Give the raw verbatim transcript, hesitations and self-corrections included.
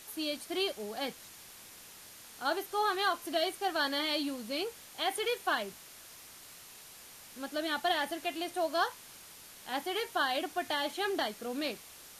C H three O H. अब इसको हमें ऑक्सीडाइज करवाना है यूजिंग एसिडिफाइड, मतलब यहाँ पर एसिड कैटलिस्ट होगा एसिडिफाइड पोटेशियम डाइक्रोमेट।